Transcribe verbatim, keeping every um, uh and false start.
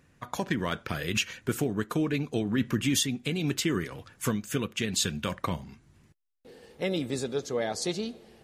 a copyright page before recording or reproducing any material from philip jensen dot com. Any visitor to our city